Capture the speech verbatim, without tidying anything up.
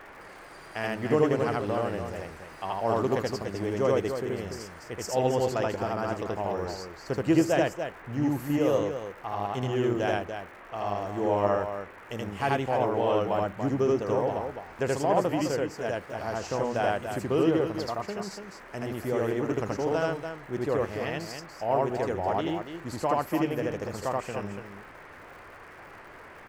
and you don't even have to learn anything uh, or look at something. You enjoy the experience. It's almost like you have magical powers. So it gives that new feel uh, in you that uh, you are in Harry Potter world, but you build the robot. There's a lot of research that, that has shown that if you build your constructions and if you are able to control them with your hands or with your body, you start feeling that the construction